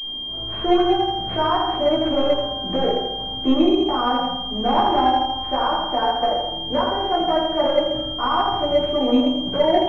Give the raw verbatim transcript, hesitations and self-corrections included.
शून्य सात छः छः दो तीन पाँच नौ नौ सात चार पर या फिर संपर्क करें आठ छः शून्य दो